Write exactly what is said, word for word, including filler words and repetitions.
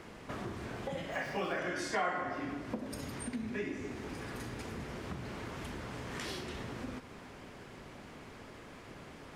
I suppose I could start with you. Please.